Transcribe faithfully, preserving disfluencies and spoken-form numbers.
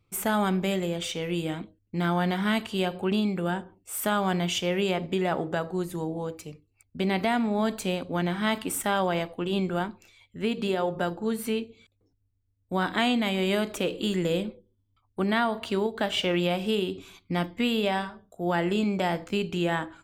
sawa mbele ya sheria na wana haki ya kulindwa sawa na sheria bila ubaguzi wowote. Binadamu wote wana haki sawa ya kulindwa dhidi ya ubaguzi wa aina yoyote ile unaokiuka sheria hii, na pia kuwalinda dhidi ya